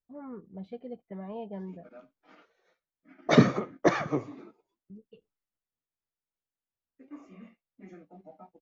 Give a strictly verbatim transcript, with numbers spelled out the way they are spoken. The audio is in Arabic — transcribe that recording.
هم مشاكل اجتماعية جامدة.